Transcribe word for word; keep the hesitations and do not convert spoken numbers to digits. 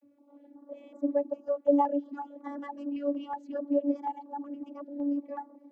cincuenta y dos, que la región alemana vivió una acción pionera en la política pública